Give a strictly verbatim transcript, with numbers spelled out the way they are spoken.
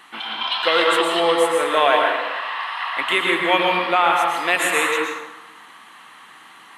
go towards the light and give you one last message.